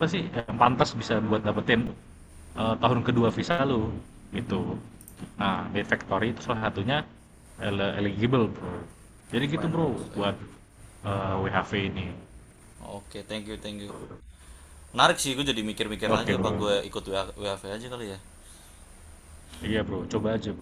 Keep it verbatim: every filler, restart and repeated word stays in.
apa sih yang pantas bisa buat dapetin uh, tahun kedua visa lu gitu. Nah, B Factory itu salah satunya el- eligible bro. Jadi gitu bro buat uh, W H V ini. Oke, thank you, thank you. Menarik sih, gue jadi mikir-mikir okay, aja apa gue ikut W H V aja kali ya. Iya bro, coba aja.